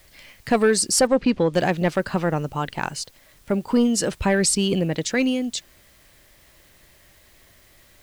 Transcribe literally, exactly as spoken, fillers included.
covers several people that I've never covered on the podcast, from queens of piracy in the Mediterranean to